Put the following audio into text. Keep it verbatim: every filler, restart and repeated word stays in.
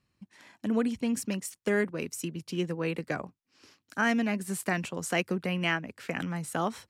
And what he thinks makes third-wave C B T the way to go. I'm an existential psychodynamic fan myself,